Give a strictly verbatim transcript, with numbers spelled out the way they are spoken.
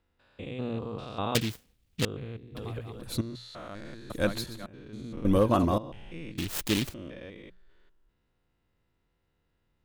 Sådan, at en måde var en meget